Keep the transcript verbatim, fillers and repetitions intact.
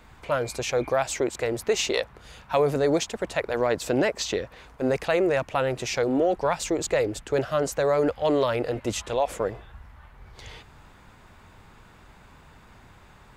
plans to show grassroots games this year. However, they wish to protect their rights for next year when they claim they are planning to show more grassroots games to enhance their own online and digital offering.